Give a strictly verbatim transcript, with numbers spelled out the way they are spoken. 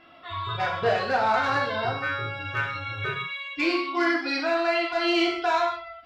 நந்தலாலம் தீக்குள் விரலை வைத்தான்